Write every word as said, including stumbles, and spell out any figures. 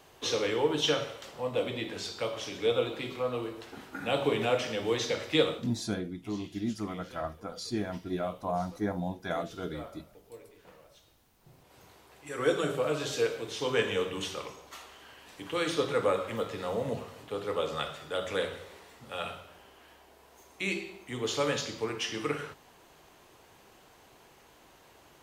Jovića, onda vidite kako su izgledali ti planovi, na koji način je vojska htjela. In seguito l'utilizzo della carta si è ampliato anche a molte altre reti. Jer u jednoj fazi se od Slovenije odustalo. I to isto treba imati na umu, to treba znati. Dakle, a, i jugoslavenski politički vrh